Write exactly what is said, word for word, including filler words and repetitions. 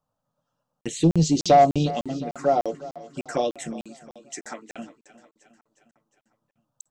As soon as he saw me among the crowd, he called to me to come down.